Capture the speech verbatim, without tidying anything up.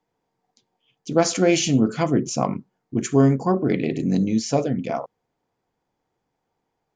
The restoration recovered some, which were incorporated in the new southern gallery.